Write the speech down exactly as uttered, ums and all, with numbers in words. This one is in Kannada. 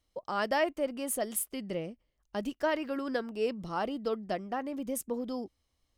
ಆದಾಯ ತೆರಿಗೆ ಸಲ್ಲಿಸ್ದಿದ್ರೆ ಅಧಿಕಾರಿಗಳು ನಮ್ಗೆ ಭಾರೀ ದೊಡ್ಡ್ ದಂಡನೇ ವಿಧಿಸ್ಬಹುದು.